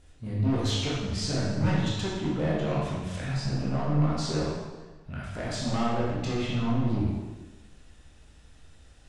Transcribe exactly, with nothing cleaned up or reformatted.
The idea struck me suddenly. I just took your badge off and fastened it on myself, and I fastened my reputation on you.